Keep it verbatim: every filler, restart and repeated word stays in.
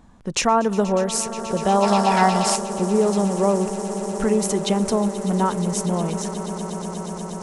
The trot of the horse, the bells on the harness, the wheels on the road, produced a gentle, monotonous noise.